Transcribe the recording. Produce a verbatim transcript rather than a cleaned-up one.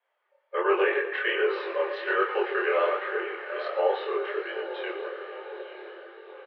A related treatise on spherical trigonometry is also attributed to her.